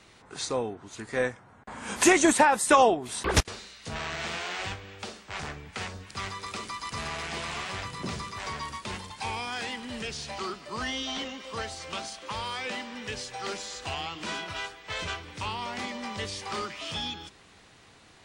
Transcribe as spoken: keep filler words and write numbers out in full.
souls, okay? They just have souls! I'm Mister Green Christmas, I'm Mister Sun, I'm Mister Heat.